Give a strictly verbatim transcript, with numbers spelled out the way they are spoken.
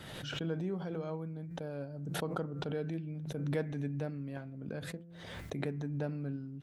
المشكلة دي، وحلو أوي إن أنت بتفكر بالطريقة دي، إن أنت تجدد الدم يعني من الآخر، تجدد دم